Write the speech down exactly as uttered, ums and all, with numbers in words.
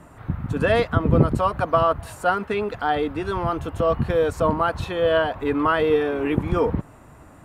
Today I'm gonna talk about something I didn't want to talk uh, so much uh, in my uh, review.